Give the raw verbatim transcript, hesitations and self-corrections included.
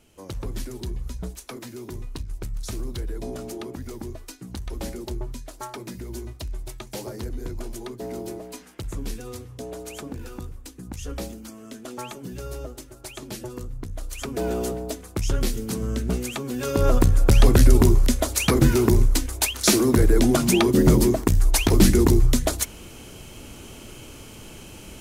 Obidogo, Obidogo, Soro Gedego, Obidogo, Obidogo, Obidogo, Orayeme go Obidogo. For me love, for me love, show me the money. For me love, for me love, for me love, show me the money. For me love. Obidogo, Obidogo, Soro Gedego, Obidogo, Obidogo.